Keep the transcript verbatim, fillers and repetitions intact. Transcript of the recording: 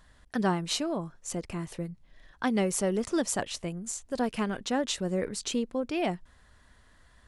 "And I am sure," said Catherine, "I know so little of such things that I cannot judge whether it was cheap or dear."